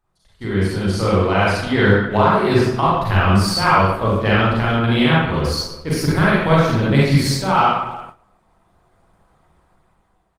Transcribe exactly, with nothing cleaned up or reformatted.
Curious Minnesota last year, why is Uptown south of downtown Minneapolis? It's the kind of question that makes you stop